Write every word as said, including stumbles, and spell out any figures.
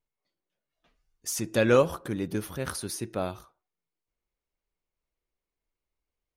C'est alors que les deux frères se séparent.